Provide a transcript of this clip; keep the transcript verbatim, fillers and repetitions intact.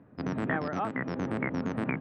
Tower up.